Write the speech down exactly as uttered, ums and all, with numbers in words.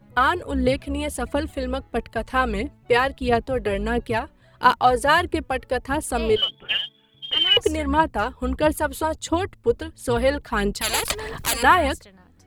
आन उल्लेखनीय सफल फिल्मक पटकथामे प्यार किया तो डरना क्या आ औजार के पटकथा सम्मिलित अछि। निर्माता हुनकर सबसँ छोट पुत्र सोहेल खान छलाह आ नायक